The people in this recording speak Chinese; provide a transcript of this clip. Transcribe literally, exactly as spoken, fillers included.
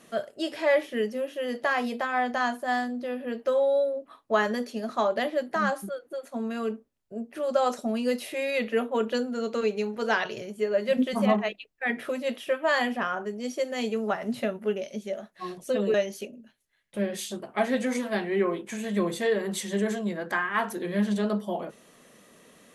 呃，一开始就是大一、大二、大三，就是都玩的挺好，但是大四自从没有嗯住到同一个区域之后，真的都已经不咋联系了。就之前还一块儿出去吃饭啥的，就现在已经完全不联系了，嗯，所以我对也行的。对，是的，而且就是感觉有，就是有些人其实就是你的搭子，有些是真的朋友。